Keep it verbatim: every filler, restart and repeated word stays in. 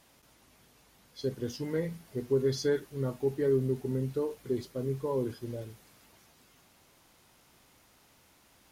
Se presume que puede ser una copia de un documento prehispánico original.